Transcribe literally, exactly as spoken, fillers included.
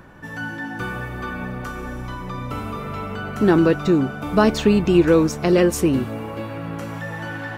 Number two, by three D Rose L L C.